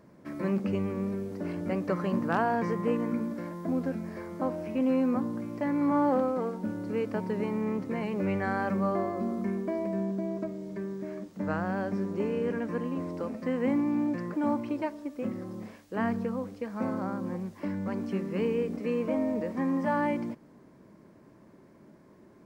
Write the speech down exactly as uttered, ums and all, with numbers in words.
Mijn kind, denk toch geen dwaze dingen, moeder, of je nu mokt en mocht, weet dat de wind mijn minnaar wordt. Dwaze dieren verliefd op de wind, knoop je jakje dicht, laat je hoofdje hangen, want je weet wie windig en zaait.